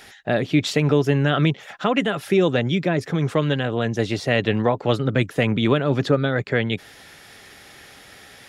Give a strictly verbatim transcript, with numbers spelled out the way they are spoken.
uh, huge singles in that. I mean, how did that feel then? You guys coming from the Netherlands, as you said, and rock wasn't the big thing, but you went over to America and you